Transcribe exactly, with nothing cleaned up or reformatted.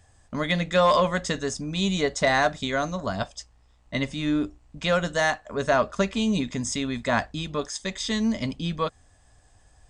And we're going to go over to this media tab here on the left. And if you go to that without clicking, you can see we've got eBooks Fiction and eBooks